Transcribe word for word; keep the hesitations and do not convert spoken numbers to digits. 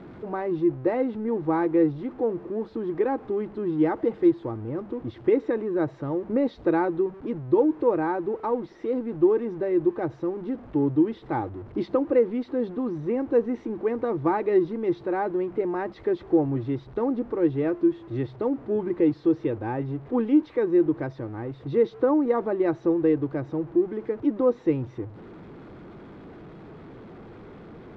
mais de dez mil vagas de concursos gratuitos de aperfeiçoamento, especialização, mestrado e doutorado aos servidores da educação de todo o estado. Estão previstas duzentas e cinquenta vagas de mestrado em temáticas como gestão de projetos, gestão pública e sociedade, políticas educacionais, gestão e avaliação da educação pública e docência.